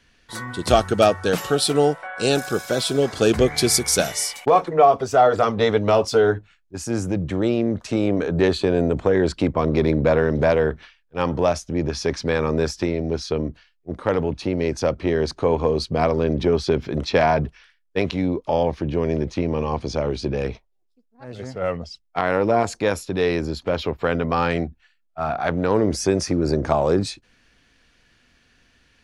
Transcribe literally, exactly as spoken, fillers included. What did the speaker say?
to talk about their personal and professional playbook to success. Welcome to Office Hours. I'm David Meltzer. This is the Dream Team edition, and the players keep on getting better and better. And I'm blessed to be the sixth man on this team with some incredible teammates up here as co-hosts, Madeline, Joseph, and Chad. Thank you all for joining the team on Office Hours today. Thanks for having us. All right, our last guest today is a special friend of mine. Uh, I've known him since he was in college.